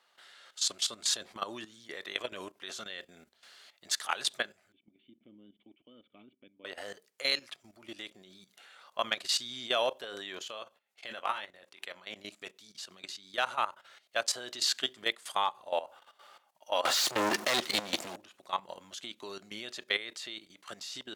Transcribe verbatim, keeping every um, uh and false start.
som sådan sendte mig ud i, at Evernote blev sådan en, en skraldespand, hvis man kan sige på en måde, en struktureret skraldespand, hvor jeg havde alt muligt liggende i. Og man kan sige, jeg opdagede jo så hen ad vejen, at det gav mig egentlig ikke værdi, så man kan sige, jeg har, jeg har taget det skridt væk fra at og smide alt ind i et notesprogram, og måske gået mere tilbage til i princippet